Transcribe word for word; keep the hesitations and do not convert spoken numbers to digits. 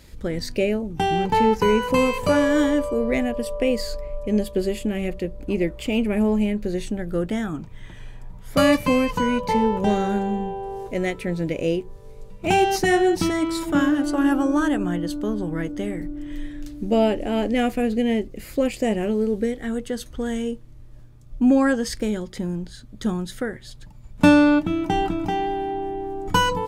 Play a scale. One, two, three, four, five. We ran out of space. In this position, I have to either change my whole hand position or go down. Five, four, three, two, one. And that turns into eight. Eight, seven, six, five. So I have a lot at my disposal right there. But uh, now if I was going to flush that out a little bit, I would just play more of the scale tunes, tones first.